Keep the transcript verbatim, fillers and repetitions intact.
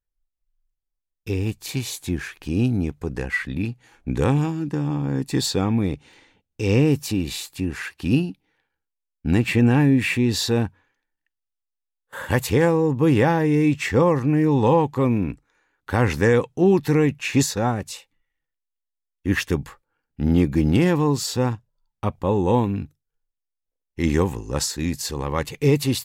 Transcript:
Эти стишки не подошли. Да, да, эти самые, эти стишки, начинающиеся «Хотел бы я ей черный локон каждое утро чесать, и чтоб не гневался Аполлон ее в волосы целовать». Эти